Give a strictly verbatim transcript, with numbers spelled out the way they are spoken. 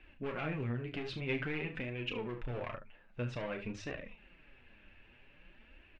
What I learned gives me a great advantage over pole art, that's all I can say.